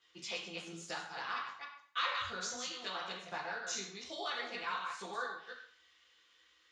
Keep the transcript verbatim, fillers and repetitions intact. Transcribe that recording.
taking some stuff back. I personally feel like it's better to pull everything out, sort,